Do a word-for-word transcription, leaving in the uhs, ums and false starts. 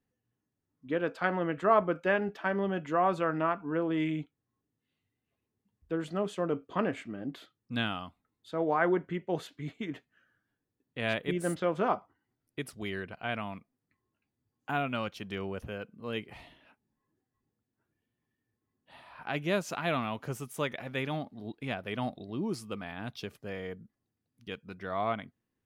get a time limit draw, but then time limit draws are not really, there's no sort of punishment. No. So why would people speed, yeah, speed themselves up? It's weird. I don't, I don't know what you do with it. Like, I guess, I don't know, because it's like, they don't, yeah, they don't lose the match if they get the draw and it